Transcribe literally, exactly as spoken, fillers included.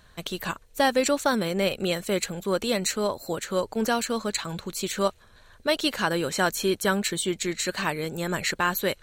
Kika 在维州范围内免费乘坐电车、火车、公交车和长途汽车。MyKika 的有效期将持续至持卡人年满十八岁。